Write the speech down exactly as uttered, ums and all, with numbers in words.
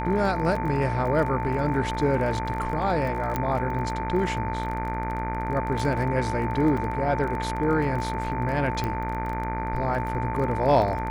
Do not let me, however, be understood as decrying our modern institutions, representing as they do the gathered experience of humanity applied for the good of all.